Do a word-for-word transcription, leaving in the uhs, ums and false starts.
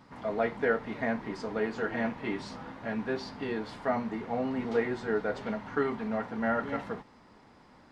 a light therapy handpiece, a laser handpiece, and this is from the only laser that's been approved in North America yeah. for